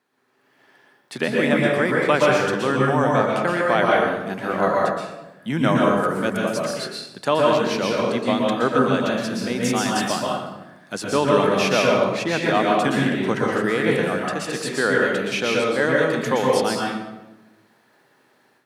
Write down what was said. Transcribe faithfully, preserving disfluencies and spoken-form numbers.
Today we have the great pleasure to learn more about Kari Byron and her art. You know her from Mythbusters, the television show that debunked urban legends and made science fun. As a builder on the show, she had the opportunity to put her creative and artistic spirit into the show's barely controlled science.